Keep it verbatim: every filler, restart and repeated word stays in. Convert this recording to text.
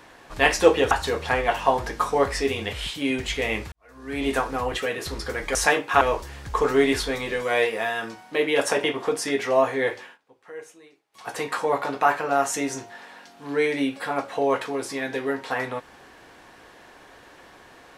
Next up, you have Lazio playing at home to Cork City in a huge game. I really don't know which way this one's going to go. Saint Paolo could really swing either way. Um, maybe I'd say people could see a draw here, but personally, I think Cork on the back of last season really kind of poor towards the end. They weren't playing on.